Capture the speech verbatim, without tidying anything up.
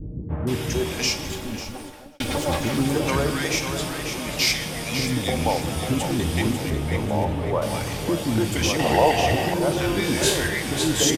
with traditions, human liberation, meaningful moments, history moving a long way. Fishing alone, that's